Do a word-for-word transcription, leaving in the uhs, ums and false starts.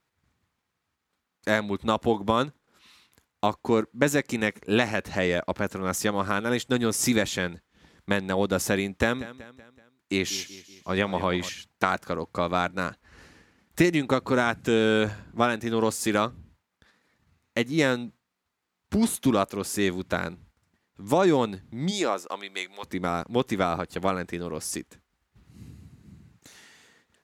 elmúlt napokban, akkor Bezzecchinek lehet helye a Petronas Yamahánál, és nagyon szívesen menne oda szerintem, és a Yamaha is tártkarokkal várná. Térjünk akkor át uh, Valentino Rossira. Egy ilyen pusztulatrossz év után vajon mi az, ami még motivál, motiválhatja Valentino Rossit?